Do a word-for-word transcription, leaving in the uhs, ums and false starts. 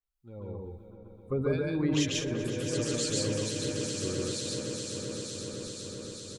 No, for then we should